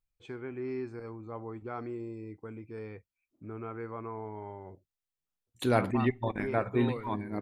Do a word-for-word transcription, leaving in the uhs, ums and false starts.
patch release, usavo i gami, quelli che non avevano la mappa l'ardiglione, dietro, l'ardiglione,